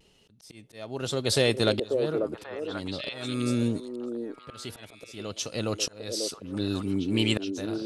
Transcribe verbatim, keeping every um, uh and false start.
Si te aburres o lo que sea y te la quieres ver, lo que sea, um, pero sí, Final Fantasy el ocho, el ocho es mi vida entera.